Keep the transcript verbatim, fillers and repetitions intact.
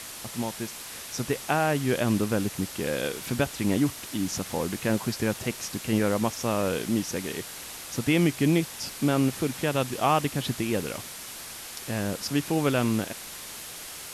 automatiskt. Så det är ju ändå väldigt mycket förbättringar gjort i Safari. Du kan justera text, du kan göra massa mysiga grejer. Så det är mycket nytt, men fullfjädrad, ja det kanske inte är det då. Eh, så vi får väl en